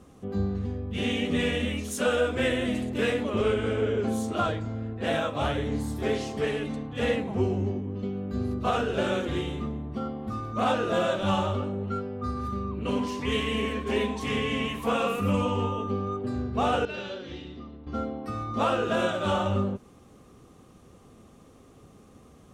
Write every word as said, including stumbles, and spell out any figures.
Die Nixe mit dem Röslein, der Weißfisch mit dem Hut. Ballerie, Ballera, nun spielt in tiefer Flut. Ballerie, Ballera.